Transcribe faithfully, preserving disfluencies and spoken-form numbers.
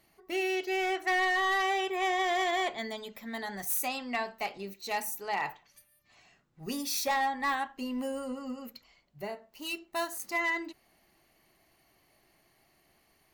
be divided. And then you come in on the same note that you've just left. We shall not be moved. The people stand.